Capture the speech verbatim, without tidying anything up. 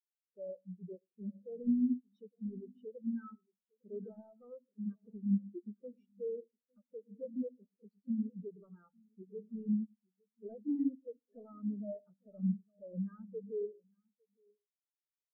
bude interní včetně večerna prodávat na trhníku u pošty a to v době od osmi do dvanácti hodin levné porcelánové a keramické nádoby